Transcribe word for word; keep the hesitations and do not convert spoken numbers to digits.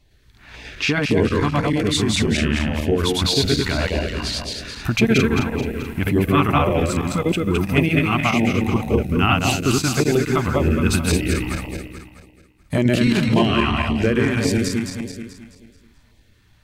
Check your copy association for specific guidance, particularly if your product is equipped with any optional equipment not specifically covered in this video. And keep in mind that it is